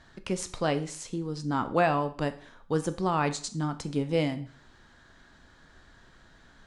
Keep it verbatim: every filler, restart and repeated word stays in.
took his place. He was not well, but was obliged not to give in.